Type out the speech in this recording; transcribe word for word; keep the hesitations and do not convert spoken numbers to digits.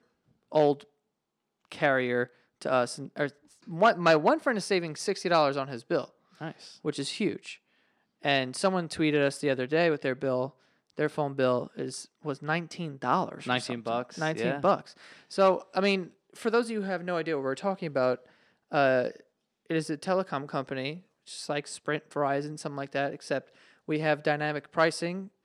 old carrier to us. And or one, my one friend is saving sixty dollars on his bill. Nice. Which is huge. And someone tweeted us the other day with their bill. Their phone bill is was nineteen dollars. nineteen bucks. nineteen yeah. bucks. So, I mean, for those of you who have no idea what we're talking about, uh, it is a telecom company, just like Sprint, Verizon, something like that, except we have dynamic pricing